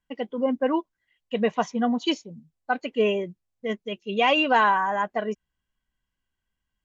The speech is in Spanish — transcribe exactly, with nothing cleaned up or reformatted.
que tuve en Perú que me fascinó muchísimo. Aparte que desde que ya iba a aterrizar